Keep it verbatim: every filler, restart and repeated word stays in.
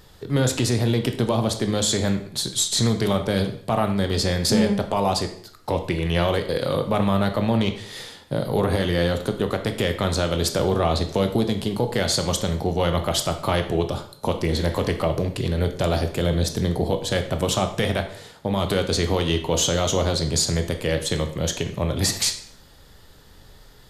Myöskin siihen linkittyy vahvasti myös siihen sinun tilanteen parannemiseen se, mm. että palasit kotiin ja oli varmaan aika moni urheilija, jotka, joka tekee kansainvälistä uraa, sit voi kuitenkin kokea semmoista niin kuin voimakasta kaipuuta kotiin, sinne kotikaupunkiin. Ja nyt tällä hetkellä niin kuin se, että voi saat tehdä omaa työtäsi H J K:ssa ja asua Helsingissä, niin tekee sinut myöskin onnelliseksi.